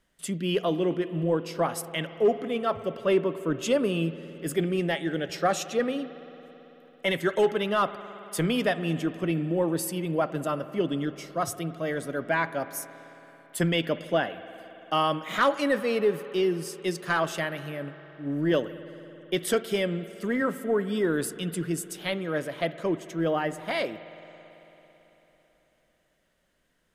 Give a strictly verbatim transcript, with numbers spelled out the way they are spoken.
to be a little bit more trust. And opening up the playbook for Jimmy is going to mean that you're going to trust Jimmy. And if you're opening up, to me, that means you're putting more receiving weapons on the field and you're trusting players that are backups to make a play. Um, how innovative is, is Kyle Shanahan really? It took him three or four years into his tenure as a head coach to realize, hey,